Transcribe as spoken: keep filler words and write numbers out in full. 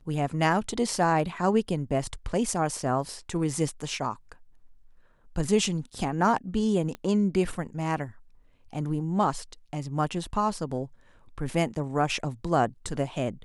We have now to decide how we can best place ourselves to resist the shock. Position cannot be an indifferent matter, and we must, as much as possible, prevent the rush of blood to the head.